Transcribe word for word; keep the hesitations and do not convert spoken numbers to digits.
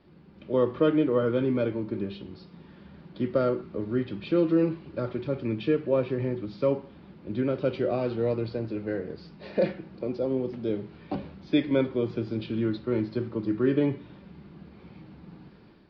or are pregnant or have any medical conditions. Keep out of reach of children. After touching the chip, wash your hands with soap, and do not touch your eyes or other sensitive areas. Don't tell me what to do. Seek medical assistance should you experience difficulty breathing.